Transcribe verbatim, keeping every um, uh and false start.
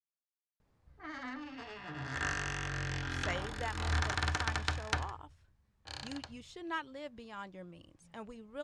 Save that moment of trying to show off. You, you should not live beyond your means. And we really